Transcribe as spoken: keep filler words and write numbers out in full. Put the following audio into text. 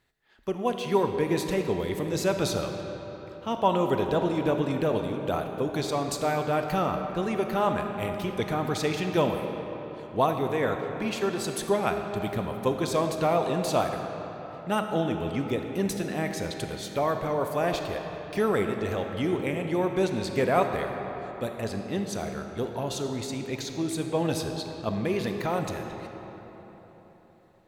But what's your biggest takeaway from this episode? Hop on over to w w w dot focus on style dot com to leave a comment and keep the conversation going. While you're there, be sure to subscribe to become a Focus on Style Insider. Not only will you get instant access to the Star Power Flash Kit, curated to help you and your business get out there, but as an insider, you'll also receive exclusive bonuses, amazing content,